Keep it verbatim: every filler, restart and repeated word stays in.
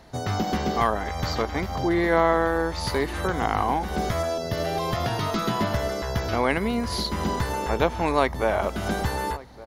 Alright, so I think we are safe for now. No enemies? I definitely like that.